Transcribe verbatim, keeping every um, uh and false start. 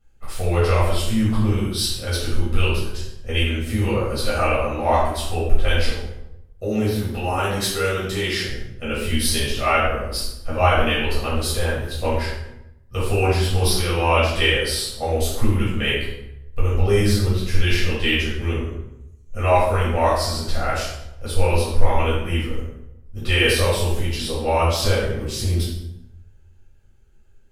for which offers few clues as to who built it, and even fewer as to how to unlock its full potential. Only through blind experimentation and a few singed eyebrows have I been able to understand its function. The forge is mostly a large dais, almost crude of make, but emblazoned with the traditional Daedric rune. An offering box is attached, as well as a prominent lever. The dais also features a large setting which seems